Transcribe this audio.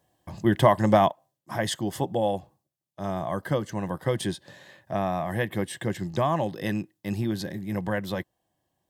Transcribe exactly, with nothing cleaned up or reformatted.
we were talking about high school football. Uh, our coach, one of our coaches, uh, our head coach, Coach McDonald, and and he was, you know, Brad was like,